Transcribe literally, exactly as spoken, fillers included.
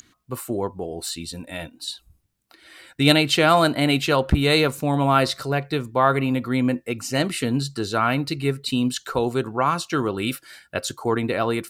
before bowl season ends. The N H L and N H L P A have formalized collective bargaining agreement exemptions designed to give teams COVID roster relief. That's according to Elliotte